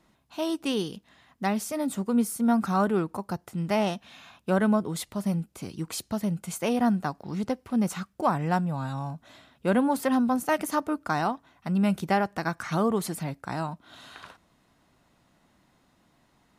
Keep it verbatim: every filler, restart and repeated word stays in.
헤이디, 날씨는 조금 있으면 가을이 올 것 같은데 여름옷 오십 퍼센트, 육십 퍼센트 세일한다고 휴대폰에 자꾸 알람이 와요. 여름옷을 한번 싸게 사볼까요? 아니면 기다렸다가 가을옷을 살까요?